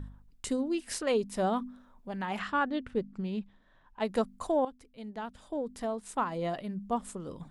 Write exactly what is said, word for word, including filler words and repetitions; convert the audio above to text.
Two weeks later, when I had it with me, I got caught in that hotel fire in Buffalo.